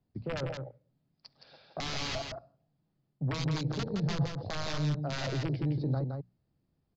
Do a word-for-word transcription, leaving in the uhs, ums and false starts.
Be careful. Uh, when the Clinton Health Plan uh, is introduced in nineteen